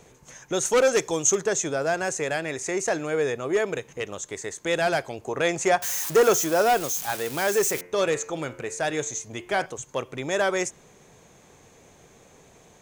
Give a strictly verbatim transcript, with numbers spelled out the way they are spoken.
Los foros de consulta ciudadana serán el seis al nueve de noviembre, en los que se espera la concurrencia de los ciudadanos, además de sectores como empresarios y sindicatos. Por primera vez